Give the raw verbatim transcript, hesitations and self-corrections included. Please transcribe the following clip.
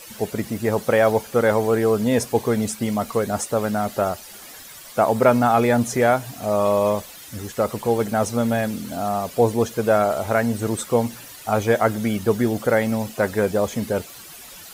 popri tých jeho prejavoch, ktoré hovoril, nie je spokojný s tým, ako je nastavená tá, tá obranná aliancia, uh, už to akokoľvek nazveme, uh, pozdĺž teda hraníc s Ruskom, a že ak by dobil Ukrajinu, tak ďalším ter-